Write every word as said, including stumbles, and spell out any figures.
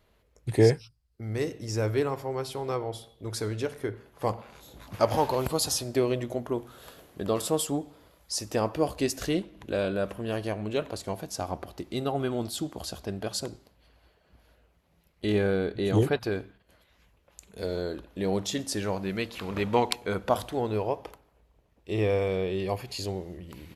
Ok. Mais ils avaient l'information en avance. Donc ça veut dire que, enfin, après encore une fois, ça c'est une théorie du complot, mais dans le sens où c'était un peu orchestré la, la Première Guerre mondiale parce qu'en fait ça a rapporté énormément de sous pour certaines personnes. Et, euh, et en Ok. fait, euh, euh, les Rothschild, c'est genre des mecs qui ont des banques euh, partout en Europe. Et, euh, et en fait, ils ont,